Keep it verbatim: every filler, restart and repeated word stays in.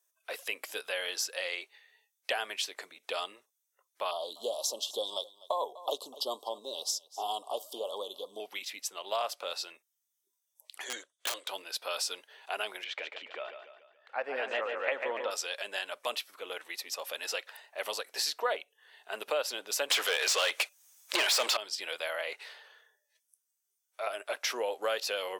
I think that there is a damage that can be done by, yeah, essentially going like, oh, I can jump on this, and I figured out a way to get more retweets than the last person who dunked on this person, and I'm going to just keep going. I think and that's then right. Everyone does it, and then a bunch of people get a load of retweets off it, and it's like, everyone's like, this is great. And the person at the centre of it is like, you know, sometimes, you know, they're a a, a true alt-writer or